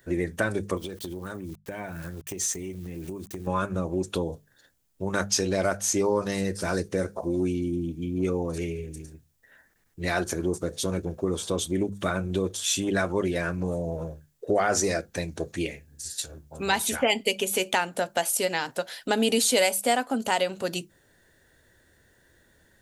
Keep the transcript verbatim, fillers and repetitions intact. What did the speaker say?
diventando il progetto di una vita, anche se nell'ultimo anno ha avuto un'accelerazione tale per cui io e le altre due persone con cui lo sto sviluppando ci lavoriamo quasi a tempo pieno, diciamo, Ma si diciamo. sente che sei tanto appassionato, ma mi riusciresti a raccontare un po' di